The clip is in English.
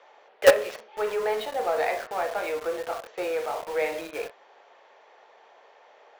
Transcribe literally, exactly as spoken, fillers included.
When you mentioned about the expo, I thought you were going to talk say about rallying.